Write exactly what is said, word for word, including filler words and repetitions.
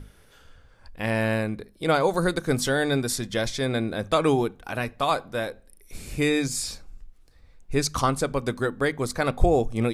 And, you know, I overheard the concern and the suggestion, and I thought it would, and I thought that his his concept of the grip break was kind of cool. You know,